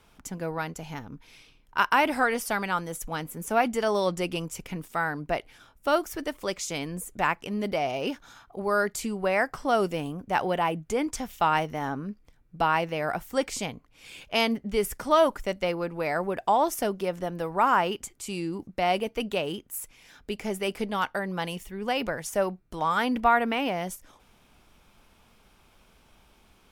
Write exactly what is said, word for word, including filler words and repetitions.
to go run to him. I'd heard a sermon on this once, and so I did a little digging to confirm, but folks with afflictions back in the day were to wear clothing that would identify them by their affliction. And this cloak that they would wear would also give them the right to beg at the gates because they could not earn money through labor. So blind Bartimaeus